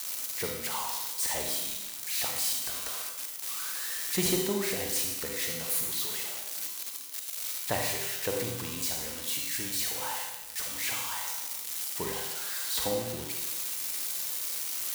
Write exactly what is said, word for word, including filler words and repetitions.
争吵、猜疑、伤心等等，这些都是爱情本身的副作用。但是这并不影响人们去追求爱、崇尚爱，不然从古